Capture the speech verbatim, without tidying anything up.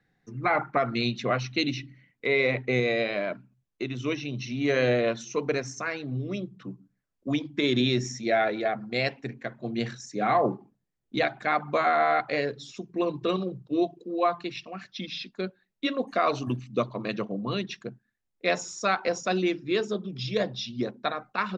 Exatamente. Eu acho que eles, é, é, eles hoje em dia é, sobressaem muito o interesse e a, e a métrica comercial e acaba é, suplantando um pouco a questão artística. E no caso do- da comédia romântica, essa, essa leveza do dia a dia, tratar